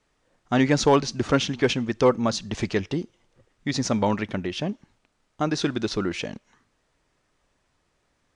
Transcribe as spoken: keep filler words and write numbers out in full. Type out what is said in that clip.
And you can solve this differential equation without much difficulty using some boundary condition, and this will be the solution.